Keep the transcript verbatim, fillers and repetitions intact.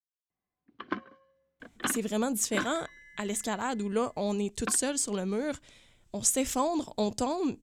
C'est vraiment différent à l'escalade où là, on est toute seule sur le mur, on s'effondre, on tombe,